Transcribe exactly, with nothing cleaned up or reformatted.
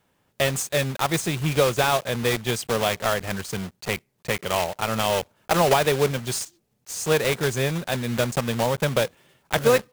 and and obviously he goes out, and they just were like, all right, Henderson, take take it all. I don't know. I don't know why they wouldn't have just slid Akers in and then done something more with him, but I feel like